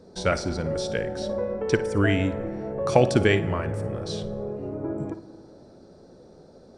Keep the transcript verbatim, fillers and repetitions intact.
successes and mistakes. Tip three, cultivate mindfulness.